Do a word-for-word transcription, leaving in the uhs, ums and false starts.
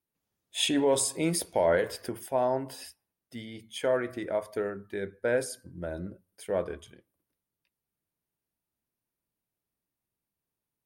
She was inspired to found the charity after the Beslan tragedy.